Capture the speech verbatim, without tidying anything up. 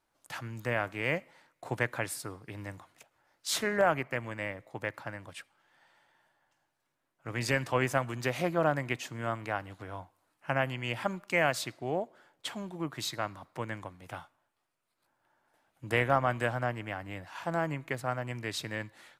담대하게 고백할 수 있는 겁니다. 신뢰하기 때문에 고백하는 거죠. 여러분, 이제는 더 이상 문제 해결하는 게 중요한 게 아니고요, 하나님이 함께 하시고 천국을 그 시간 맛보는 겁니다. 내가 만든 하나님이 아닌 하나님께서 하나님 되시는